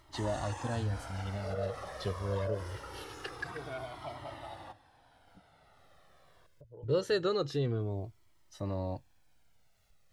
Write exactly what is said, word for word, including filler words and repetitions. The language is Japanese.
うちはアウトライアーズに見ながら情報をやろうね。どうせどのチームもその